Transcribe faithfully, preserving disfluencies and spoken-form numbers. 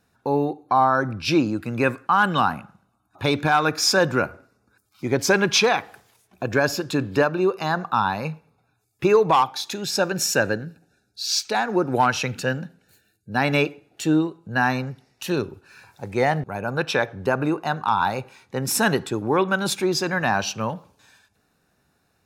O R G. You can give online, PayPal, et cetera. You can send a check. Address it to W M I, P O Box two seven seven, Stanwood, Washington, nine eight two nine two. Again, write on the check, W M I, then send it to World Ministries International,